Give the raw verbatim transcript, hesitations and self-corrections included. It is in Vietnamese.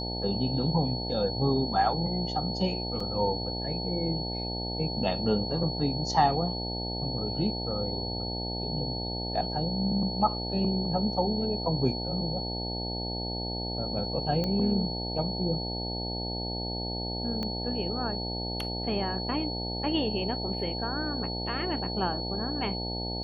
tự nhiên đúng không, trời mưa bão sấm sét rồi đồ, mình thấy cái cái đoạn đường tới công ty nó xa quá, xong rồi riết rồi kiểu như cảm thấy mất cái hứng thú với cái công việc đó luôn á. Và bạn có thấy ừ. giống chưa? Ừ, tôi hiểu rồi. Thì uh, cái cái gì thì nó cũng sẽ có mặt trái và mặt lợi của nó mà.